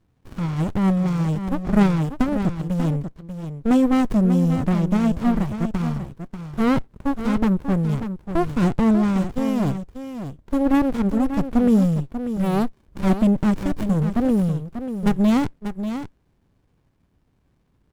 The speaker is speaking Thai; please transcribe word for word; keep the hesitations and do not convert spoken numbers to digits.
ขายออนไลน์ทุกรายต้องจดทะเบียนไม่ว่าจะมีรายได้เท่าไหร่ก็ตามเพราะผู้ค้าบางคนเนี่ยผู้ขายออนไลน์แค่เพิ่งเริ่มทำธุรกิจก็มีหรือขายเป็นอาชีพเสริมก็มีแบบเนี้ยแบบเนี้ย